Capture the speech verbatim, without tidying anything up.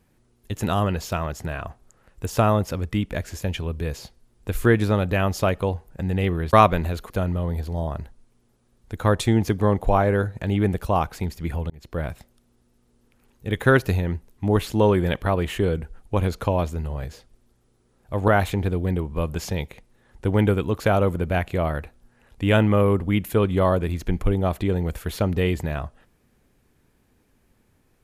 It's an ominous silence now. The silence of a deep existential abyss. The fridge is on a down cycle, and the neighbor is Robin has done mowing his lawn. The cartoons have grown quieter, and even the clock seems to be holding its breath. It occurs to him, more slowly than it probably should, what has caused the noise. A rash into the window above the sink, the window that looks out over the backyard, the unmowed, weed-filled yard that he's been putting off dealing with for some days now.